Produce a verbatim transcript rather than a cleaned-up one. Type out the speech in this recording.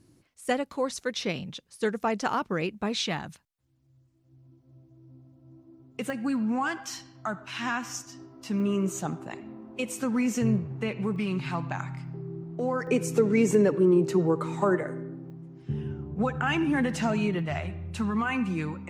Set a course for change, certified to operate by Chev. It's like we want our past to mean something. It's the reason that we're being held back. Or it's the reason that we need to work harder. What I'm here to tell you today, to remind you,